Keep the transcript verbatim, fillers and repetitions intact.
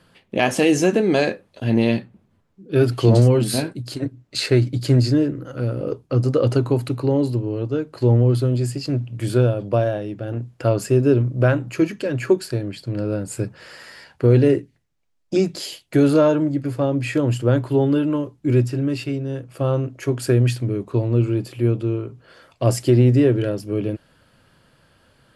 Yani sen izledin mi? Hani Evet, Clone ikincisini Wars de. iki, şey ikincinin e, adı da Attack of the Clones'du bu arada. Clone Wars öncesi için güzel abi, bayağı iyi. Ben tavsiye ederim. Ben çocukken çok sevmiştim nedense. Böyle ilk göz ağrım gibi falan bir şey olmuştu. Ben klonların o üretilme şeyini falan çok sevmiştim. Böyle klonlar üretiliyordu. Askeriydi ya biraz böyle.